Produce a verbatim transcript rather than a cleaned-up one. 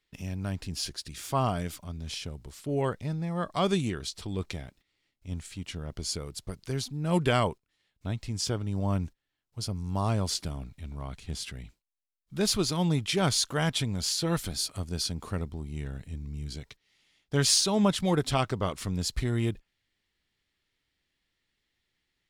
and nineteen sixty-five on this show before, and there are other years to look at in future episodes. But there's no doubt nineteen seventy-one was a milestone in rock history. This was only just scratching the surface of this incredible year in music. There's so much more to talk about from this period.